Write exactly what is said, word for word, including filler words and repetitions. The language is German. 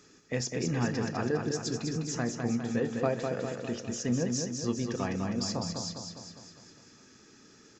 Es beinhaltet alle bis zu diesem Zeitpunkt weltweit veröffentlichten Singles sowie drei neue Songs.